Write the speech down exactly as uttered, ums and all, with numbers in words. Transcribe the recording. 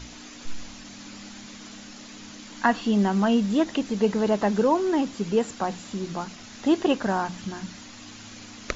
Афина, мои детки тебе говорят огромное тебе спасибо. Ты прекрасна.